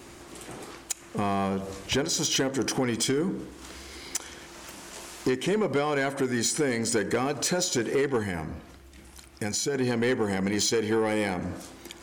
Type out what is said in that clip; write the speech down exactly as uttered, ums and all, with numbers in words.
Uh, Genesis chapter twenty-two. It came about after these things that God tested Abraham and said to him, Abraham, and he said, Here I am.